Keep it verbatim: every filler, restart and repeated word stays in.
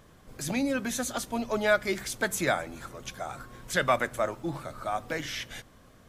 Zmínil by ses aspoň o nějakých speciálních vločkách. Třeba ve tvaru ucha, chápeš?